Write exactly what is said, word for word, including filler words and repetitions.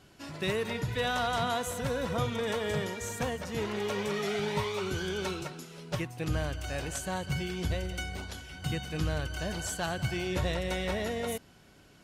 तेरी प्यास हमें सजनी कितना तरसाती है, कितना तरसाती है।